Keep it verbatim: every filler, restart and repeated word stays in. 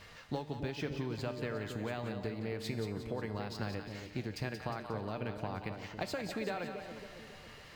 Local bishop who is up there as well, and uh, you may have seen her reporting last night at either ten o'clock or eleven o'clock. And I saw you tweet out a